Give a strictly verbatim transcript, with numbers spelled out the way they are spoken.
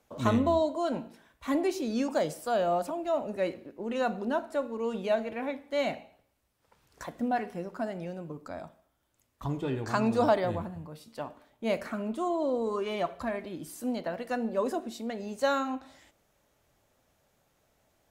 반복은 네. 반드시 이유가 있어요. 성경, 그러니까 우리가 문학적으로 이야기를 할 때 같은 말을 계속하는 이유는 뭘까요? 강조하려고, 강조하려고 하는, 하는 것이죠. 예, 강조의 역할이 있습니다. 그러니까 여기서 보시면 이 장